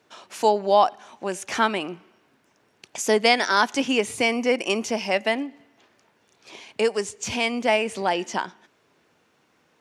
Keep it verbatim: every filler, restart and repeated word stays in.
for what was coming. So then after he ascended into heaven, it was ten days later.